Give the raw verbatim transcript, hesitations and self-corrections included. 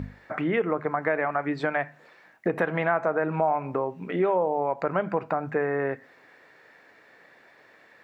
capirlo, che magari ha una visione determinata del mondo. Io, per me è importante